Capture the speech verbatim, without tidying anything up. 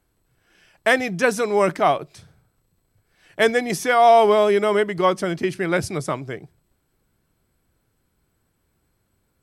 and it doesn't work out. And then you say, oh, well, you know, maybe God's trying to teach me a lesson or something.